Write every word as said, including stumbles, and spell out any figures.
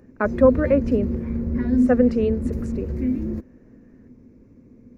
October eighteenth, seventeen sixty.